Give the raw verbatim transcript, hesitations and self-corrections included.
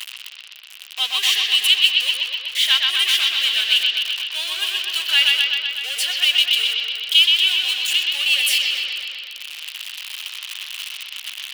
অবশ্য বিজেপি তো সাপুড়ে সম্মেলনে পৌরহিত্যকারী ওঝা প্রেমীকে কেন্দ্রীয় মন্ত্রী করিয়াছিল।